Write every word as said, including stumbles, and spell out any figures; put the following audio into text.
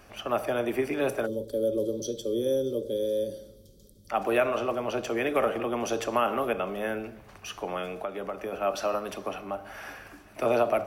Son acciones difíciles, tenemos que ver lo que hemos hecho bien, lo que apoyarnos en lo que hemos hecho bien y corregir lo que hemos hecho mal, ¿no? Que también, pues como en cualquier partido, se habrán hecho cosas mal. Entonces, a partir